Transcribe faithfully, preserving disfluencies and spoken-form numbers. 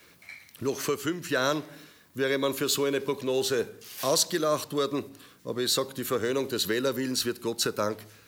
Noch vor fünf Jahren wäre man für so eine Prognose ausgelacht worden. Aber ich sage, die Verhöhnung des Wählerwillens wird Gott sei Dank